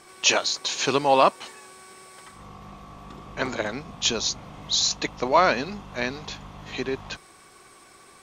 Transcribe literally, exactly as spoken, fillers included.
just fill them all up and then just stick the wire in and hit it